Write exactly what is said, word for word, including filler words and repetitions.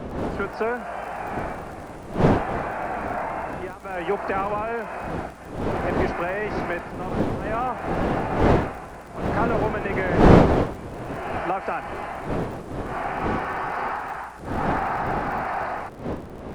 Schütze. Hier haben wir Jupp Derwall im Gespräch mit Norbert Meyer. Und Kalle Rummenigge läuft an.